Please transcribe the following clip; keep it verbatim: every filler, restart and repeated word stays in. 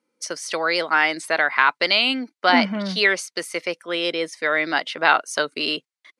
of storylines that are happening. But mm-hmm. here specifically, it is very much about Sophie